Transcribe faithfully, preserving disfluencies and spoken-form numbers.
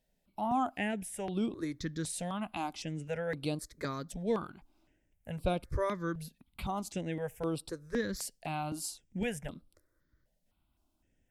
are absolutely to discern actions that are against God's word. In fact, Proverbs constantly refers to this as wisdom.